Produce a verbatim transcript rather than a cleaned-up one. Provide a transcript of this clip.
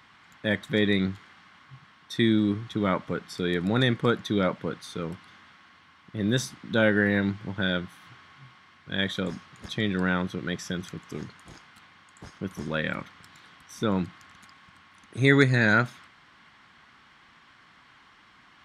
activating two two outputs. So you have one input, two outputs. So in this diagram, we'll have, actually I'll change around so it makes sense with the with the layout. So here we have